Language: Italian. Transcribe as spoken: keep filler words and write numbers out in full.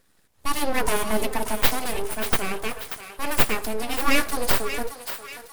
Per il modello di protezione rinforzata, uno stato individuato le sue